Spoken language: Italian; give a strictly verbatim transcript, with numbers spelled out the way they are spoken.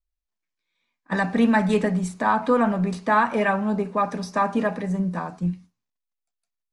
Alla prima Dieta di Stato la nobiltà era uno dei quattro stati rappresentati.